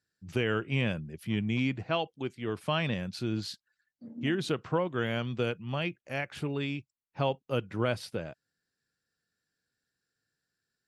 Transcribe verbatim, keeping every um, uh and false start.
they're in. If you need help with your finances, here's a program that might actually help address that.